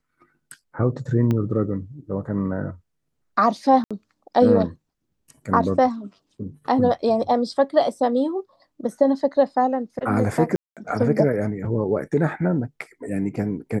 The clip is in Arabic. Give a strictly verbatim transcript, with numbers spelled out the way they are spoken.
How to train your dragon اللي هو كان. عارفاهم ايوه مم. كان برضه عارفاهم. انا يعني انا مش فاكره اساميهم، بس انا فاكره فعلا فيلم على بتاع فكرة على كرتون ده. فكرة يعني هو وقتنا احنا ما ك- يعني كان كان